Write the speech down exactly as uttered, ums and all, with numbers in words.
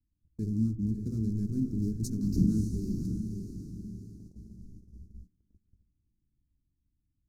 Pero una atmósfera de guerra impidió que se abandonara el proyecto.